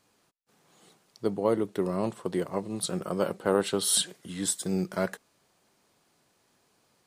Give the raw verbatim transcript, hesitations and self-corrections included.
The boy looked around for the ovens and other apparatus used in arcades.